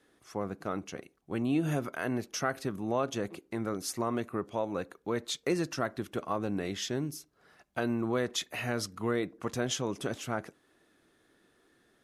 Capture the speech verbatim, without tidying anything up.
for the country. When you have an attractive logic in the Islamic Republic, which is attractive to other nations and which has great potential to attract